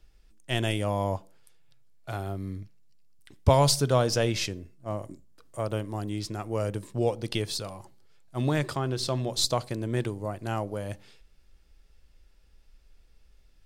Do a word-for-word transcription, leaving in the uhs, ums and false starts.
N A R um, bastardization, uh, I don't mind using that word, of what the gifts are. And we're kind of somewhat stuck in the middle right now, where